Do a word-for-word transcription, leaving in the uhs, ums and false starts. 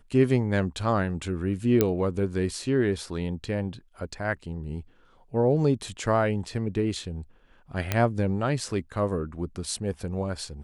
giving them time to reveal whether they seriously intend attacking me or only to try intimidation, I have them nicely covered with the Smith and Wesson.